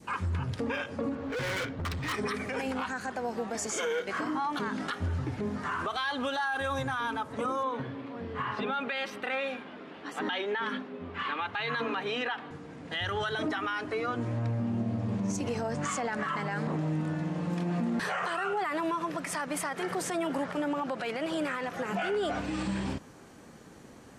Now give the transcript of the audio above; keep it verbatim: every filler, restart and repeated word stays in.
May nakakatawa ko ba sa sinabi ko? Oo nga. Baka albularyo yung hinahanap nyo. Si Ma'am Bestre, patay na. Namatay ng mahirap. Pero walang diamante yun. Sige ho, salamat na lang. Parang wala nang makapagsabi sa atin kung saan yung grupo ng mga babae na hinahanap natin eh.